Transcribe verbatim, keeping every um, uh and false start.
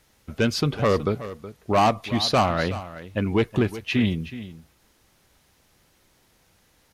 Vincent Herbert, Rob Fusari, and Wycliffe Jean.